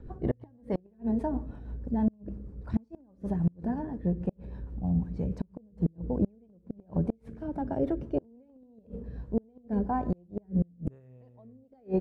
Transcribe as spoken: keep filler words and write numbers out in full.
이렇게 하면서 얘기를 하면서 나는 관심이 없어서 안 보다가 그렇게 어 이제 접근을 드리려고 이율이 높은 게 어디 있을까 하다가 이렇게 은행이 은행가가 얘기하는 네. 언니가